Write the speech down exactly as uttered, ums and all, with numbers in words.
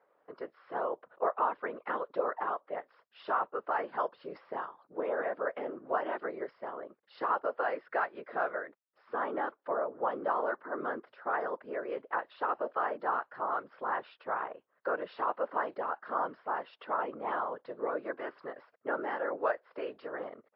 scented soap, or offering outdoor outfits, Shopify helps you sell. Wherever and whatever you're selling, Shopify's got you covered. Sign up for a one dollar per month trial period at shopify.com slash try. Go to shopify.com slash try now to grow your business, no matter what stage you're in.